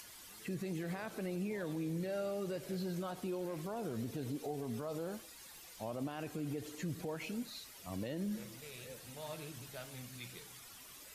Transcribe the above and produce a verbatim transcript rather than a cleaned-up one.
Two things are happening here. We know that this is not the older brother, because the older brother automatically gets two portions. Amen. More become implicated.